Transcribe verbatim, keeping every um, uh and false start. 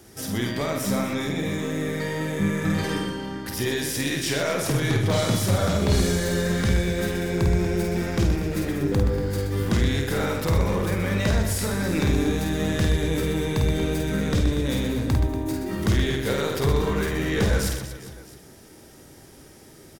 Вы, пацаны, где сейчас вы, пацаны? Вы, которым нет цены, вы, которые